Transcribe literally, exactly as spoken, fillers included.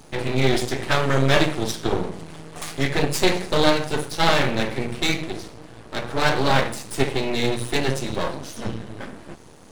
They can use to Canberra Medical School. You can tick the length of time they can keep it. I quite liked ticking the infinity box.